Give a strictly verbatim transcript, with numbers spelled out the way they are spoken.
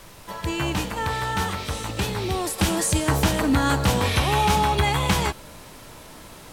Il mostro si è fermato.